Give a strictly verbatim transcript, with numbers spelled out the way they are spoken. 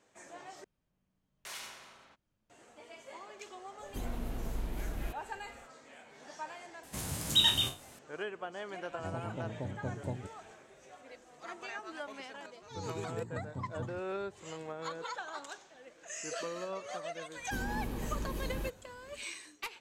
Oh, juga ngomong nih. Oh, sana. Depan aja ntar. Udah depannya minta tangan-tangan ntar. Nanti yang belum merah deh. Seneng banget ya. Aduh, seneng banget. Dipeluk sama David. Foto sama David.